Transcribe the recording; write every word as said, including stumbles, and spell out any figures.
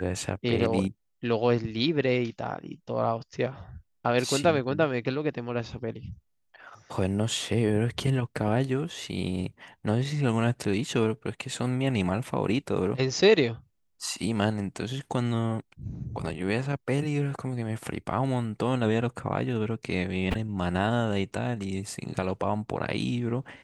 de esa pero peli. luego es libre y tal, y toda la hostia. A ver, cuéntame, Sí. cuéntame, ¿qué es lo que te mola de esa peli? Pues no sé, pero es que los caballos, y no sé si alguna vez te lo he dicho, bro, pero es que son mi animal favorito, bro. ¿En serio? Sí, man, entonces cuando, cuando yo veía esa peli, bro, es como que me flipaba un montón la vida de los caballos, bro, que vivían en manada y tal, y se galopaban por ahí, bro.